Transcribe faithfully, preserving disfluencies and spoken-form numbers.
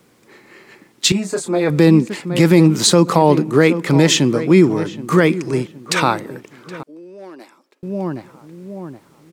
Jesus may have been giving the so-called Great Commission, but we were greatly tired, worn out, worn out, worn out.